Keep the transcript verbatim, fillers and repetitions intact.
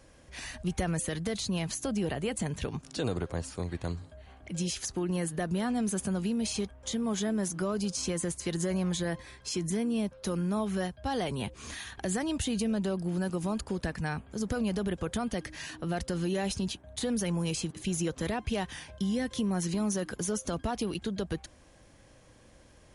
Witamy serdecznie w studiu Radia Centrum. Dzień dobry Państwu, witam. Dziś wspólnie z Damianem zastanowimy się, czy możemy zgodzić się ze stwierdzeniem, że siedzenie to nowe palenie. Zanim przejdziemy do głównego wątku, tak na zupełnie dobry początek, warto wyjaśnić, czym zajmuje się fizjoterapia i jaki ma związek z osteopatią. I tu dopyt...